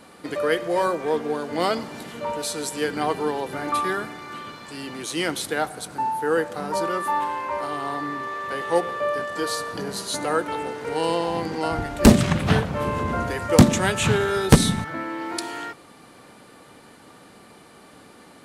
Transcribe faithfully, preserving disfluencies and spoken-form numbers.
The Great War, World War One. This is the inaugural event here. The museum staff has been very positive. Um, they hope that this is the start of a long, long engagement here. They've built trenches.